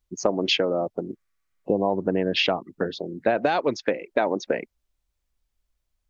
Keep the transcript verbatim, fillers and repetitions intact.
and someone showed up and then all the bananas shot in person. That that one's fake. That one's fake.